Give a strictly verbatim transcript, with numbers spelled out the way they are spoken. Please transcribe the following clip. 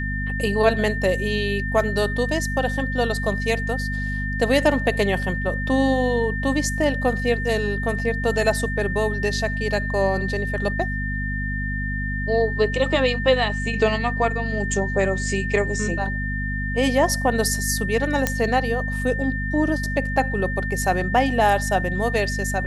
Igualmente, y cuando tú ves, por ejemplo, los conciertos, te voy a dar un pequeño ejemplo. ¿Tú, tú viste el concierto, el concierto de la Super Bowl de Shakira con Jennifer López? Uh, pues creo que vi un pedacito, no me acuerdo mucho, pero sí, creo que sí. Vale. Ellas, cuando se subieron al escenario, fue un puro espectáculo porque saben bailar, saben moverse, saben